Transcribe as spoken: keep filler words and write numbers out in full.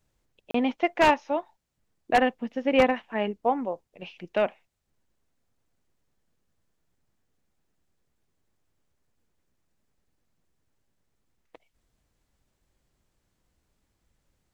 En este caso, la respuesta sería Rafael Pombo, el escritor.